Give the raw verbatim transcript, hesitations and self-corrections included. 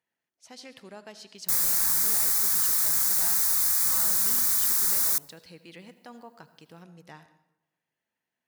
사실 돌아가시기 전에 암을 앓고 계셨던 터라 마음이 죽음에 먼저 대비를 했던 것 같기도 합니다.